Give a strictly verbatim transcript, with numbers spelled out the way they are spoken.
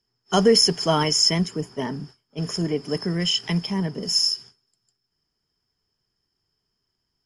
Other supplies sent with them included licorice and cannabis.